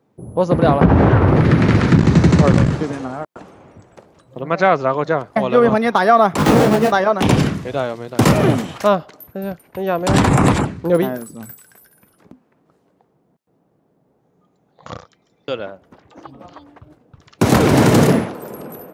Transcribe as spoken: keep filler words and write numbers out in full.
我死不了了。二楼这边来二。我他妈架子，然后架。右边房间打药呢，右边房间打药呢。没打药，没打药。啊，等一下，等一下，没有。牛逼。这人。